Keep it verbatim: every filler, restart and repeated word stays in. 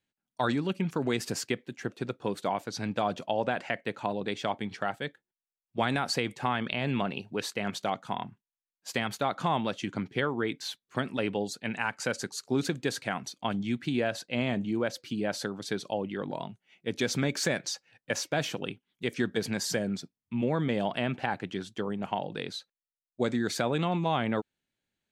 Are you looking for ways to skip the trip to the post office and dodge all that hectic holiday shopping traffic? Why not save time and money with Stamps dot com? Stamps dot com lets you compare rates, print labels, and access exclusive discounts on U P S and U S P S services all year long. It just makes sense, especially if your business sends more mail and packages during the holidays. Whether you're selling online or